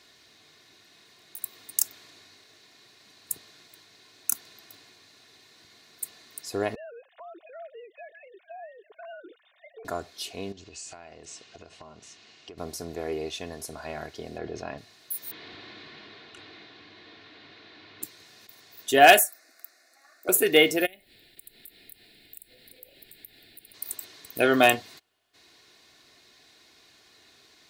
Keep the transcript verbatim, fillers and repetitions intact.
So right now, I'll change the size of the fonts, give them some variation and some hierarchy in their design. Jess, what's the date today? Never mind.